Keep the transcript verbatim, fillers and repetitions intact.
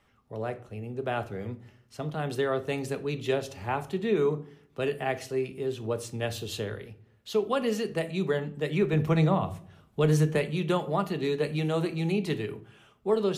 Or like cleaning the bathroom, sometimes there are things that we just have to do, but it actually is what's necessary. So what is it that, you been, that you've been putting off? What is it that you don't want to do that you know that you need to do? What are those